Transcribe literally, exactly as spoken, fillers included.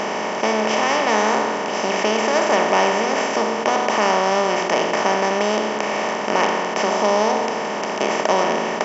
In China, he faces a rising superpower with the economy might to hold its own.